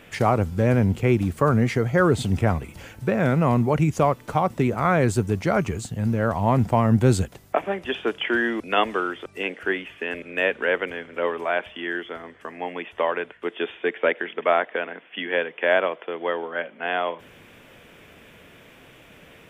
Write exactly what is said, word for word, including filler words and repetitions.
Shot of Ben and Katie Furnish of Harrison County. Ben on what he thought caught the eyes of the judges in their on-farm visit. I think just the true numbers increase in net revenue over the last years, um, from when we started with just six acres of tobacco and a few head of cattle to where we're at now.